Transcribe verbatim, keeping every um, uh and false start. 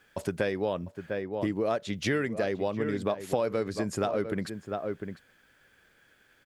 after day one. After day one, he was actually during day one when he was about five overs into that opening into that opening.